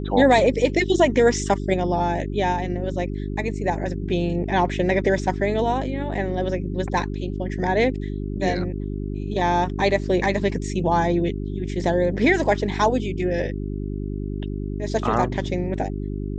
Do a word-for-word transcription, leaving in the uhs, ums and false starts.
You're right. If if it was like they were suffering a lot, yeah, and it was like I could see that as being an option. Like if they were suffering a lot, you know, and it was like it was that painful and traumatic, Yeah. then yeah, I definitely I definitely could see why you would you would choose that route. But here's the question: how would you do it? Especially without Um, touching with that.